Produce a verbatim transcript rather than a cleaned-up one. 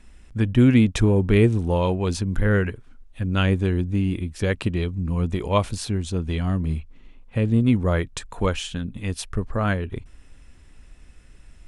The duty to obey the law was imperative, and neither the executive nor the officers of the army had any right to question its propriety.